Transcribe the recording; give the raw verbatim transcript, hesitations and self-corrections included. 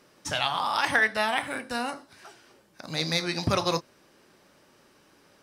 I said, oh, I heard that, I heard that. Maybe, maybe we can put a little